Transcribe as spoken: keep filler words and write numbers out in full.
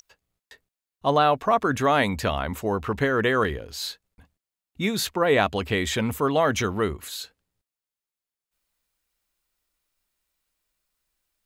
Allow proper drying time for prepared areas. Use spray application for larger roofs.